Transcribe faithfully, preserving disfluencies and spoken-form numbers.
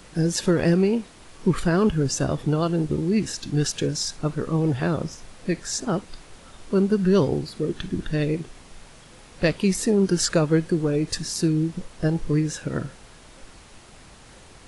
As for Emmy, who found herself not in the least mistress of her own house, except when the bills were to be paid, Becky soon discovered the way to soothe and please her.